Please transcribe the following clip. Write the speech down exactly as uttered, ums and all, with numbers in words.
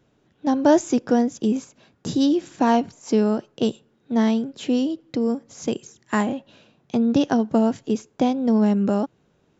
number sequence is T five zero eight nine three two six I and date of birth is ten November